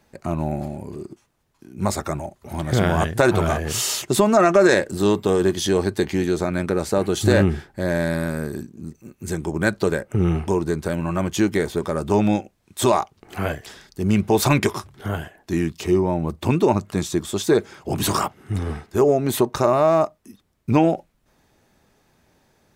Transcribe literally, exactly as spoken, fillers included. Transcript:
あのまさかのお話もあったりとか、はいはい、そんな中でずっと歴史を経てきゅうじゅうさんねんからスタートして、うんえー、全国ネットでゴールデンタイムの生中継、それからドームツアー、はい、で民放さんきょくっていう ケーワン はどんどん発展していく。そして大晦日、うん、で大晦日の